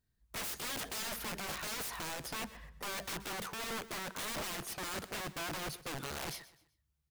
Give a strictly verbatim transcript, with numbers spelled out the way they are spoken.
Es gilt auch für die Haushalte der Agenturen im Arbeitsmarkt- und Bildungsbereich.